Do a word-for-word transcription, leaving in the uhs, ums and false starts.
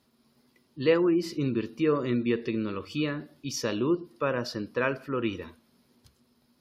Lewis invirtió en biotecnología y salud para Central Florida.